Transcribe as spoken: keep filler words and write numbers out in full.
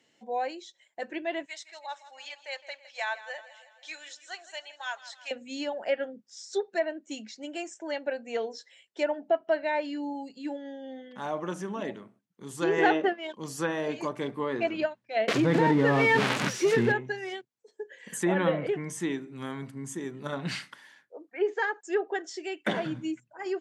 Boys, a primeira vez que eu lá fui até tem piada, que os desenhos animados que haviam eram super antigos, ninguém se lembra deles, que era um papagaio e um Ah, o brasileiro. O Zé, exatamente, o Zé qualquer coisa. Carioca, Zé Carioca. exatamente, Sim. exatamente. Sim, não é Olha, muito eu- conhecido, não é muito conhecido, não. exato, eu quando cheguei cá e disse, ai, eu